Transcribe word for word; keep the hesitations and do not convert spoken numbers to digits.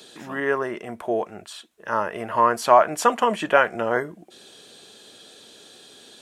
really important uh, in hindsight. And sometimes you don't know